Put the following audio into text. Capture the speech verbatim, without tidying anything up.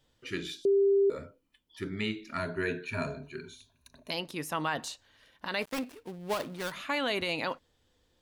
to meet our great challenges. Thank you so much. And I think what you're highlighting,